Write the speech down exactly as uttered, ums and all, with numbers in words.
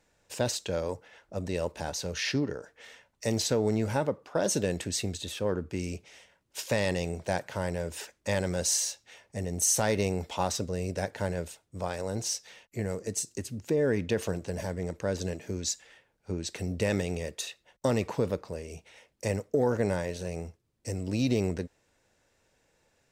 manifesto of the El Paso shooter. And so when you have a president who seems to sort of be fanning that kind of animus and inciting possibly that kind of violence, you know, it's it's very different than having a president who's who's condemning it unequivocally and organizing and leading the